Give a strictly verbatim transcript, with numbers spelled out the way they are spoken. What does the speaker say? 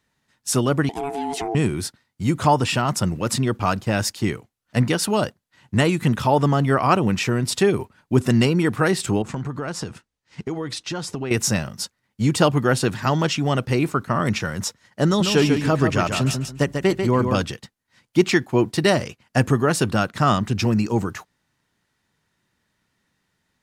Celebrity interviews, news, you call the shots on what's in your podcast queue. And guess what? Now you can call them on your auto insurance too with the Name Your Price tool from Progressive. It works just the way it sounds. You tell Progressive how much you want to pay for car insurance, and they'll, they'll show, show you coverage, coverage options, options that, that fit, fit your, your budget. Get your quote today at Progressive dot com to join the over